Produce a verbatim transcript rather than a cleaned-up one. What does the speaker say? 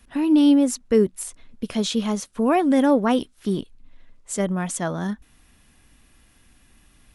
"Her name is Boots because she has four little white feet," said Marcella.